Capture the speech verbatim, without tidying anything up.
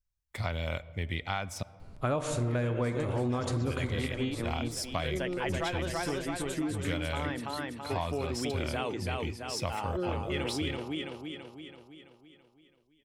kind of maybe add some. I often lay awake the whole night and look at it. That spike, like, I try to listen to at least two or three times cause us to maybe suffer.